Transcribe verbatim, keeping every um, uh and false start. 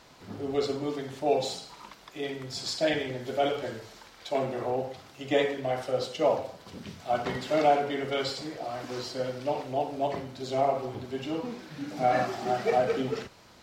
who was a moving force in sustaining and developing Toynbee Hall, he gave me my first job. I'd been thrown out of university. I was uh, not, not, not a desirable individual. Uh, I, I'd been